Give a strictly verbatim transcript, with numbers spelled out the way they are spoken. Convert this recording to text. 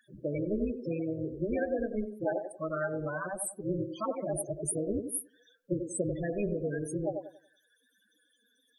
Bailey, and we are going to reflect on our last three podcast episodes with some heavy hitters.